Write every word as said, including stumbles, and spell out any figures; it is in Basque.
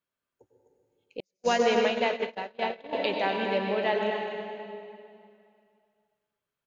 Eskualde mailatik abiatu eta bi denboralditan bueltatu.